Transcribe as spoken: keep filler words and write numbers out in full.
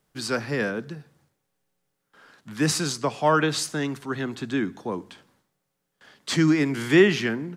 ahead, this is the hardest thing for him to do, quote, to envision